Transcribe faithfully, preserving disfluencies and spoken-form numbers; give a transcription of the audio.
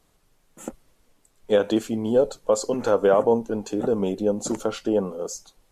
Er definiert, was unter Werbung in Telemedien zu verstehen ist.